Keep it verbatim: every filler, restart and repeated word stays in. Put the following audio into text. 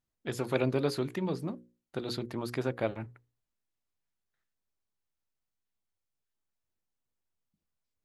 Esos fueron de los últimos, ¿no? De los últimos que sacaron.